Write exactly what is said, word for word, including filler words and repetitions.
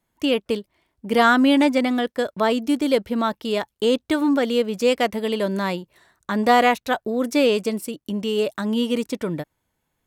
ത്തിയെട്ടിൽ ഗ്രാമീണ ജനങ്ങൾക്ക് വൈദ്യുതി ലഭ്യമാക്കിയ ഏറ്റവും വലിയ വിജയകഥകളിലൊന്നായി അന്താരാഷ്ട്ര ഊർജ്ജ ഏജൻസി ഇന്ത്യയെ അംഗീകരിച്ചിട്ടുണ്ട്.